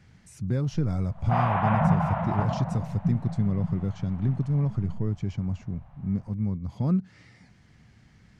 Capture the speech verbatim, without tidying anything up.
הסבר שלה על הפער בין הצרפתים, איך שצרפתים כותבים על אוכל ואיך שאנגלים כותבים על אוכל, יכול להיות שיש שם משהו מאוד מאוד נכון.